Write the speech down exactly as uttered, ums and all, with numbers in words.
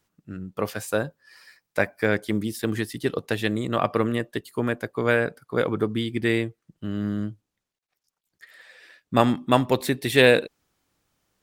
profese, tak tím víc se může cítit odtažený. No a pro mě teďkom je takové, takové období, kdy mm, mám, mám pocit, že